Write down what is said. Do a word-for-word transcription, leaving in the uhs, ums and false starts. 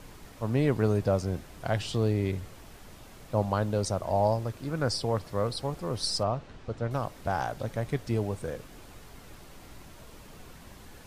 For me, it really doesn't. Actually, don't mind those at all. Like, even a sore throat. Sore throats suck, but they're not bad. Like, I could deal with it.